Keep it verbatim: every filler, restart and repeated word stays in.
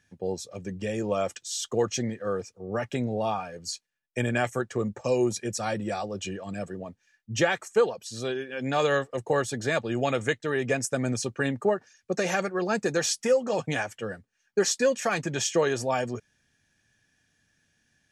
examples of the gay left scorching the earth, wrecking lives in an effort to impose its ideology on everyone. Jack Phillips is a, another, of course, example. He won a victory against them in the Supreme Court, but they haven't relented. They're still going after him. They're still trying to destroy his livelihood.